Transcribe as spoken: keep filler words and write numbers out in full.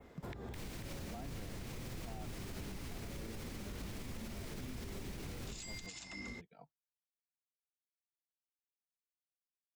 Ago.